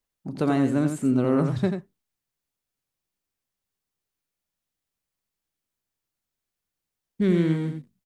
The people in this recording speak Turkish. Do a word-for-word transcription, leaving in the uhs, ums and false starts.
Muhtemelen izlemişsindir oraları. Hmm.